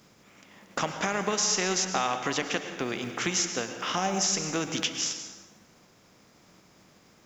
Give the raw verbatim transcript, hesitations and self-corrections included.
Comparable sales are projected to increase the high single digits.